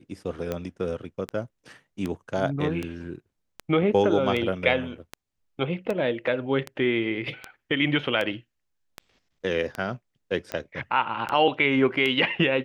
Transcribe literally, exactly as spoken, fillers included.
y su redondito de ricota y busca No es, el no es esta pogo la más del grande del cal, mundo. no es esta la del calvo este, el Indio Solari. Eh, ajá, exacto. Ah, ah, ok, ok, ya, ya,